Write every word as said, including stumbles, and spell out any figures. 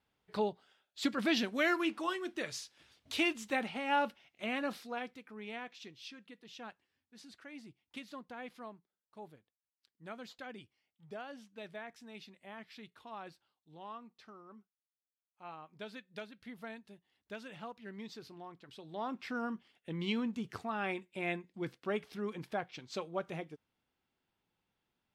supervision. Where are we going with this? Kids that have anaphylactic reaction should get the shot. This is crazy. Kids don't die from COVID. Another study, does the vaccination actually cause long-term, uh, does it does it prevent, does it help your immune system long-term? So long-term immune decline and with breakthrough infection. So what the heck?